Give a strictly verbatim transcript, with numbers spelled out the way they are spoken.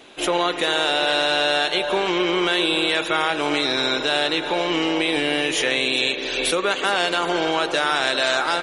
شركائكم من يفعل من ذلكم من شيء سبحانه وتعالى